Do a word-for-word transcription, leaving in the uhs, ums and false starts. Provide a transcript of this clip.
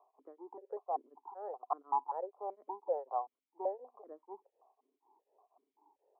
thirty percent return on all body care and sandals. Then get a fifty